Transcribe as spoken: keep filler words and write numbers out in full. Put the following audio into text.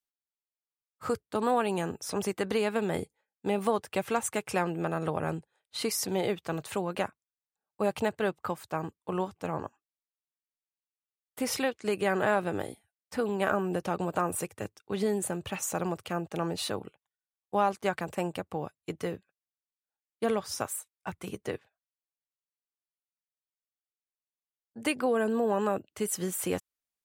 sjuttonåringen som sitter bredvid mig med en vodkaflaska klämd mellan låren kysser mig utan att fråga. Och jag knäpper upp koftan och låter honom. Till slut ligger han över mig, tunga andetag mot ansiktet och jeansen pressade mot kanten av min kjol. Och allt jag kan tänka på är du. Jag låtsas att det är du. Det går en månad tills vi ses